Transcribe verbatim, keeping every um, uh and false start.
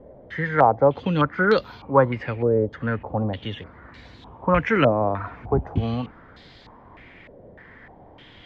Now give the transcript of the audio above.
其实啊，只要空调制热，外机才会从那个孔里面滴水。空调制冷啊，会从